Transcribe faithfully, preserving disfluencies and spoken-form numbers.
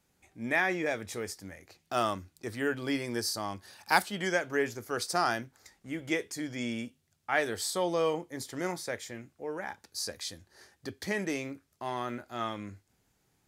Now you have a choice to make. Um, if you're leading this song, after you do that bridge the first time, you get to the either solo instrumental section or rap section, depending on um,